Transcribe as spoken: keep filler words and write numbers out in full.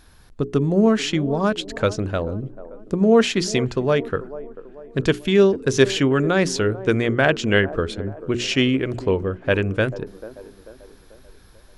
But the more she watched Cousin Helen, the more she seemed to like her, and to feel as if she were nicer than the imaginary person which she and Clover had invented.